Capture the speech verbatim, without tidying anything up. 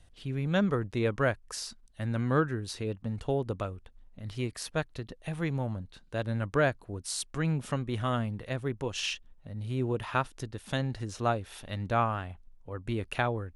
He remembered the Abreks and the murders he had been told about, and he expected every moment that an Abrek would spring from behind every bush, and he would have to defend his life and die, or be a coward.